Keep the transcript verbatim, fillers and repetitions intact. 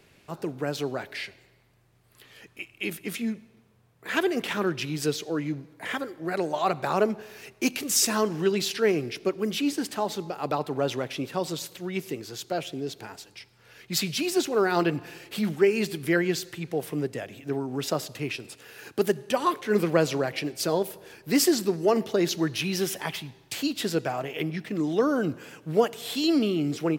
about the resurrection. If, if you haven't encountered Jesus or you haven't read a lot about him, it can sound really strange. But when Jesus tells us about the resurrection, he tells us three things, especially in this passage. You see, Jesus went around and he raised various people from the dead. He, there were resuscitations. But the doctrine of the resurrection itself, this is the one place where Jesus actually teaches about it, and you can learn what he means when he